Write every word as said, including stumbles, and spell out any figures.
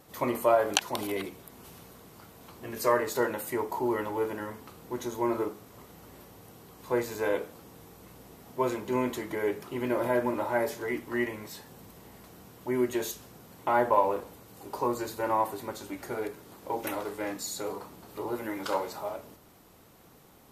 twenty-five and twenty-eight. And it's already starting to feel cooler in the living room, which is one of the places that wasn't doing too good. Even though it had one of the highest rate readings, we would just eyeball it and close this vent off as much as we could, open other vents, so the living room was always hot.